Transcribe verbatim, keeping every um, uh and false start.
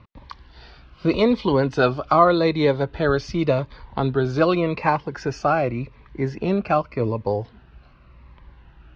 The influence of Our Lady of Aparecida on Brazilian Catholic society is incalculable.